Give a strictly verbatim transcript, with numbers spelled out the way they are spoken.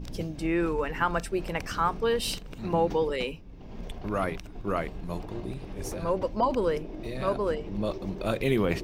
can do and how much we can accomplish mm. mobily. Right, right. Mobily? Is that? Mob- mobily. Yeah. Mobily. Mo- uh, anyways,